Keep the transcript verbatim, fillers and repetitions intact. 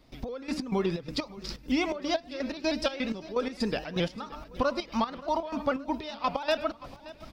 പോലീസിന് മൊഴി ലഭിച്ചു. ഈ മൊഴിയെ കേന്ദ്രീകരിച്ചായിരുന്നു പോലീസിന്റെ അന്വേഷണം. പ്രതി മനഃപൂർവ്വം പെൺകുട്ടിയെ അപായപ്പെടുത്തി